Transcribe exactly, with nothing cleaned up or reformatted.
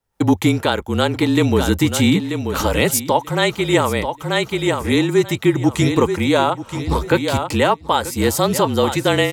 Booking कारकुनान केल्ले मजतीची खरेंच तोखणाय केली हांवें. रेल्वे तिकीट बूकिंग प्रक्रिया म्हाका कितल्या पासियेंसान समजावची ताणें.